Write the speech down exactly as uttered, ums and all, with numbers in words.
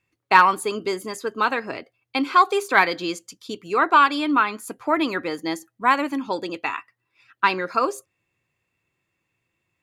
balancing business with motherhood, and healthy strategies to keep your body and mind supporting your business rather than holding it back. I'm your host,